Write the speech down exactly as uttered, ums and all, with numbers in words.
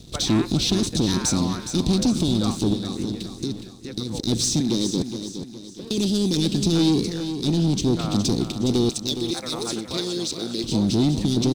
to a short-term I'll point your phone off for I've, I've seen guys like at home, and I can tell you, I know how much work it can take, whether it's everyday repairs or making dream projects.